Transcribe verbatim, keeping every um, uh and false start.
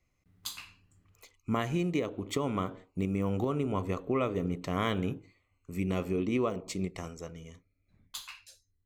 Mahindi ya kuchoma ni miongoni mwa vyakula vya mitaani vinavyoliwa nchini Tanzania.